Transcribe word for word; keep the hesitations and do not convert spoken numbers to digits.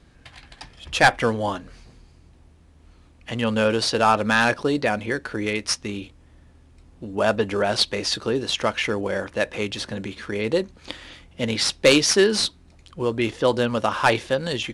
Chapter one. And you'll notice it automatically down here creates the web address, basically the structure where that page is going to be created. Any spaces will be filled in with a hyphen, as you